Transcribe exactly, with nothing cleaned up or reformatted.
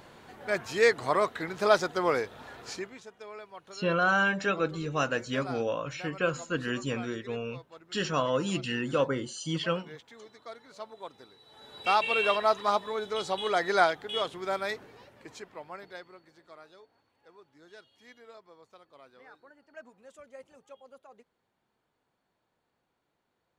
显然，这个计划的结果是这四支舰队中至少一支要被牺牲。